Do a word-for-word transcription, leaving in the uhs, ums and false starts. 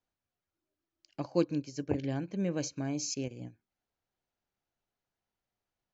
охотники за бриллиантами восьмая серия